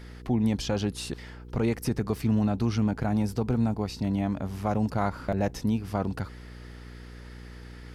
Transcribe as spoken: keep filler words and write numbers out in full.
wspólnie przeżyć projekcję tego filmu na dużym ekranie z dobrym nagłaśnieniem w warunkach letnich, w warunkach